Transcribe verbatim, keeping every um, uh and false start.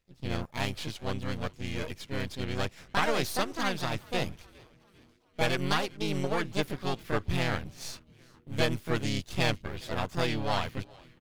you know, anxious, wondering what the uh, experience is going to be like. By the way, sometimes I think that it might be more difficult for parents than for the campers, and I'll tell you why. For